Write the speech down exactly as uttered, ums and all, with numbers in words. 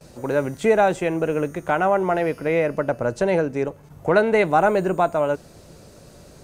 கூடிய விருச்சிகராசி என்பவர்களுக்கு கணவன் மனைவிக்கிடையே ஏற்பட்ட பிரச்சனைகள் தீரும். குழந்தை வரம் எதிர்பார்த்தவர்கள்